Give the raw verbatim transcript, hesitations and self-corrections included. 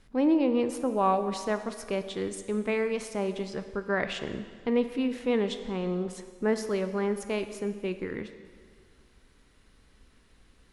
Leaning against the wall were several sketches in various stages of progression, and a few finished paintings, mostly of landscapes and figures.